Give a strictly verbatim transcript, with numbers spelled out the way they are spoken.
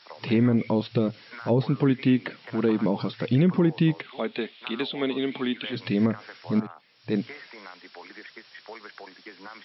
Themen aus der Außenpolitik oder eben auch aus der Innenpolitik. Heute geht es um ein innenpolitisches Thema, den